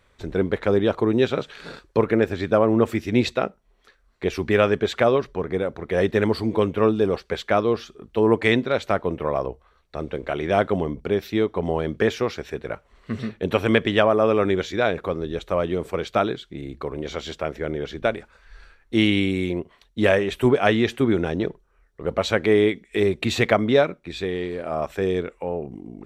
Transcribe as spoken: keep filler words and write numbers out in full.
Entré en Pescaderías Coruñesas porque necesitaban un oficinista que supiera de pescados, porque, era, porque ahí tenemos un control de los pescados, todo lo que entra está controlado, tanto en calidad como en precio, como en pesos, etcétera. Uh-huh. Entonces me pillaba al lado de la universidad, es cuando ya estaba yo en Forestales, y Coruñesas está en Ciudad Universitaria. Y, y ahí, estuve, ahí estuve un año. Lo que pasa que eh, quise cambiar, quise hacer, o